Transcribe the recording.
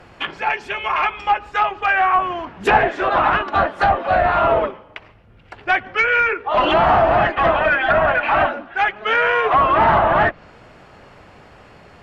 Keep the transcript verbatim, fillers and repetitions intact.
جيش محمد سوف يعود. جيش محمد سوف يعود. تكبير. الله أكبر ولله الحمد. تكبير. الله أكبر.